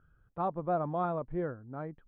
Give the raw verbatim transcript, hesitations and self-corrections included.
Stop about a mile up here, night.